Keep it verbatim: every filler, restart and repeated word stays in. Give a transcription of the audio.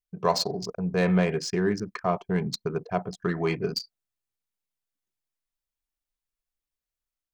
Brussels and there made a series of cartoons for the tapestry weavers.